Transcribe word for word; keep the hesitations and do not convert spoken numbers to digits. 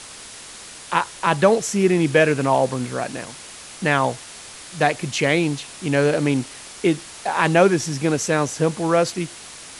I, I don't see it any better than Auburn's right now. Now, that could change. You know, I mean, it. I know this is going to sound simple, Rusty,